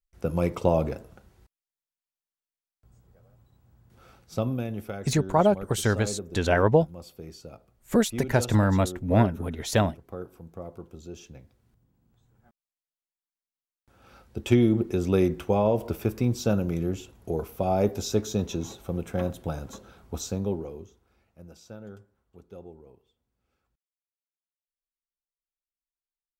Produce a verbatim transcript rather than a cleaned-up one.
that might clog it. Some manufacturers Is your product or service desirable? Must face up. First, the customer must want what you're selling. Apart from proper positioning. The tube is laid twelve to fifteen centimeters or five to six inches from the transplants with single rows, and the center with double rows.